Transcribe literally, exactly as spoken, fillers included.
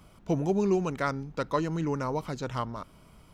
ผมก็เพิ่งรู้เหมือนกันแต่ก็ยังไม่รู้นะว่าใครจะทำอ่ะ